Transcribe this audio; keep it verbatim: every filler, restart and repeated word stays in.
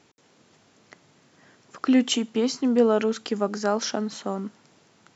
включи песню белорусский вокзал шансон